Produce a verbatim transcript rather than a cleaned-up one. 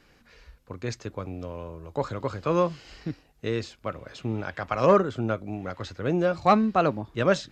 porque este cuando lo coge, lo coge todo. Es, bueno, es un acaparador, es una, una cosa tremenda. Juan Palomo. Y además